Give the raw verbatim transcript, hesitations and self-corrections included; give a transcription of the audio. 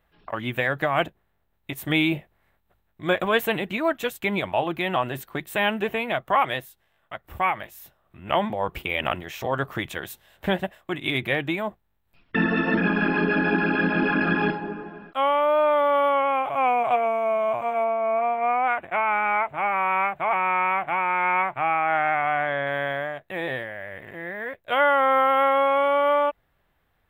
Are you there, God? It's me. M listen, if you would just give me a mulligan on this quicksand thing, I promise. I promise. No more peeing on your shorter creatures. What, you get a deal?